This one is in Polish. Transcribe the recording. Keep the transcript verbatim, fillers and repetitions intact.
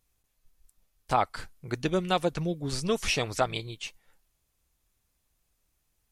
— Tak, gdybym nawet mógł znów się zamienić.